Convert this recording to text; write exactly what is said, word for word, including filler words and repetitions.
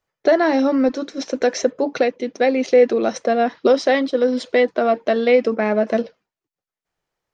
Täna ja homme tutvustatakse bukletit välisleedulastele Los Angeleses peetavatel leedupäevadel.